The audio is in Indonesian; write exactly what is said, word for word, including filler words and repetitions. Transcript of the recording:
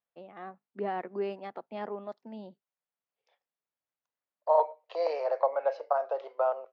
Ya, biar gue nyatetnya runut nih. Oke, rekomendasi pantai di Bang